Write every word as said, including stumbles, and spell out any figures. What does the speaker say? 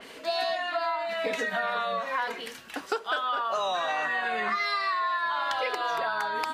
Oh, happy. Oh.